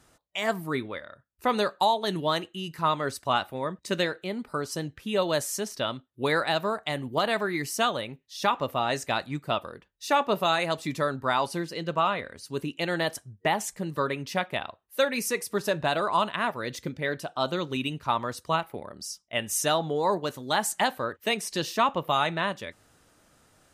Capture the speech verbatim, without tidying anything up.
everywhere. From their all-in-one e-commerce platform to their in-person P O S system, wherever and whatever you're selling, Shopify's got you covered. Shopify helps you turn browsers into buyers with the internet's best converting checkout, thirty-six percent better on average compared to other leading commerce platforms. And sell more with less effort thanks to Shopify Magic.